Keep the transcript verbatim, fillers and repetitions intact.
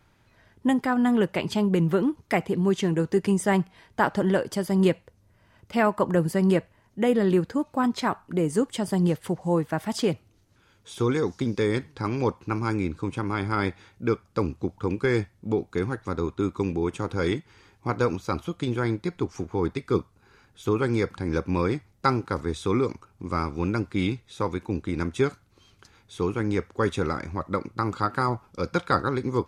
nâng cao năng lực cạnh tranh bền vững, cải thiện môi trường đầu tư kinh doanh, tạo thuận lợi cho doanh nghiệp. Theo cộng đồng doanh nghiệp, đây là liều thuốc quan trọng để giúp cho doanh nghiệp phục hồi và phát triển. Số liệu kinh tế tháng một năm hai nghìn không trăm hai mươi hai được Tổng cục Thống kê, Bộ Kế hoạch và Đầu tư công bố cho thấy hoạt động sản xuất kinh doanh tiếp tục phục hồi tích cực. Số doanh nghiệp thành lập mới tăng cả về số lượng và vốn đăng ký so với cùng kỳ năm trước. Số doanh nghiệp quay trở lại hoạt động tăng khá cao ở tất cả các lĩnh vực